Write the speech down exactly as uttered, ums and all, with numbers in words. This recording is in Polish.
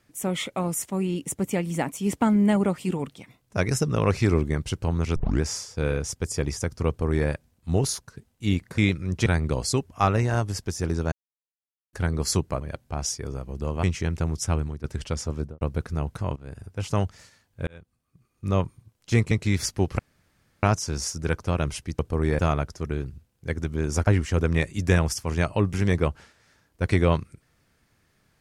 coś o swojej specjalizacji. Jest pan neurochirurgiem. Tak, jestem neurochirurgiem. Przypomnę, że to jest specjalista, który operuje mózg i kręgosłup, ale ja wyspecjalizowałem kręgosłupa. Moja pasja zawodowa. Poświęciłem temu cały mój dotychczasowy dorobek naukowy. Zresztą no, dzięki współpracy z dyrektorem szpitala operuje Dala, który jak gdyby zakaził się ode mnie ideą stworzenia olbrzymiego takiego